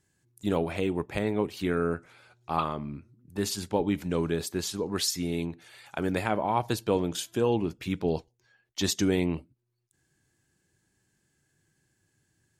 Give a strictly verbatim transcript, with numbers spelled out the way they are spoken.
you know, hey, we're paying out here. Um, this is what we've noticed. This is what we're seeing. I mean, they have office buildings filled with people just doing